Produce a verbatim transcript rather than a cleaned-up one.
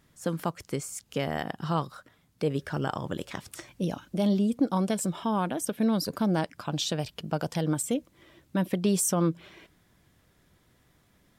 som faktisk eh, har det vi kaller arvelig kreft. Ja, det er en liten andel som har det, så for noen så kan det kanskje virke bagatellmessig, men for de som